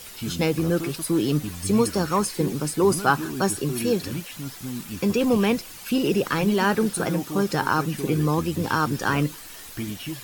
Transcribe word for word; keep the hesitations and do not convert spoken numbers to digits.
So schnell wie möglich zu ihm. Sie musste herausfinden, was los war, was ihm fehlte. In dem Moment fiel ihr die Einladung zu einem Polterabend für den morgigen Abend ein.